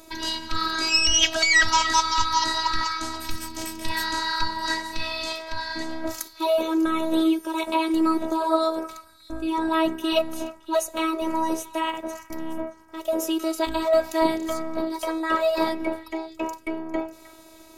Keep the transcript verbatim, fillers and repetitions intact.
Miley, you got an animal boat. Do you like it? What animal is that? I can see there's an elephant and there's a lion.